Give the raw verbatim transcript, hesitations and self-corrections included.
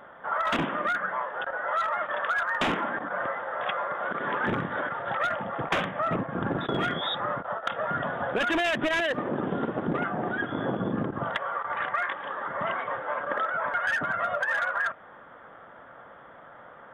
Let him in, Dennis!